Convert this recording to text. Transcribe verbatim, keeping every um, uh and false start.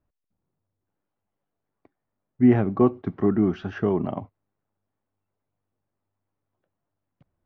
We have got to produce a show now.